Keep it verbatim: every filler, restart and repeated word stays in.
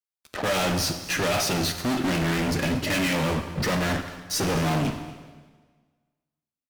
Parag's Terrassa's flute renderings, and cameo of drummer Sivamani.